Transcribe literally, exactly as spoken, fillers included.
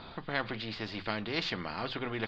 Preparing for G C S E Foundation Maths, we're going to be